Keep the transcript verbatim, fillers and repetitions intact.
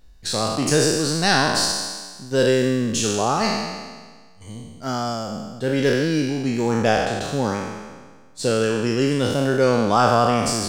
because it was announced that in July, uh, W W E will be going back to touring. So they will be leaving the Thunderdome, live audiences